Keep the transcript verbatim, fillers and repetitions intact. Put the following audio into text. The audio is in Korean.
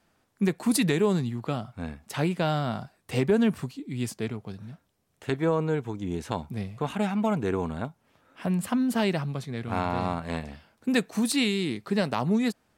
근데 굳이 내려오는 이유가 네. 자기가 대변을 보기 위해서 내려오거든요. 대변을 보기 위해서? 네. 그럼 하루에 한 번은 내려오나요? 한 삼, 사 일에 한 번씩 내려오는데. 아, 네. 근데 굳이 그냥 나무 위에